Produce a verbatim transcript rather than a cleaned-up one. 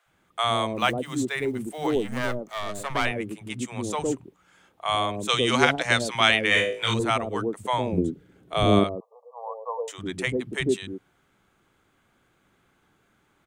Um, like you were stating before, you have uh, somebody that can get you on social. Um, so you'll have to have somebody that knows how to work the phones uh, to, to take the picture.